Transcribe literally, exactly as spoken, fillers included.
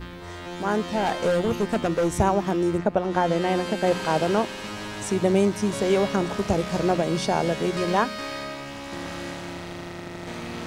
maanta ee wixii ka dambeeyay waxaan idinka balan qaadaynaa inaan ka qayb qaadano si dhamayntiisa iyo waxaan ku tari karnaba insha Allah biidnillah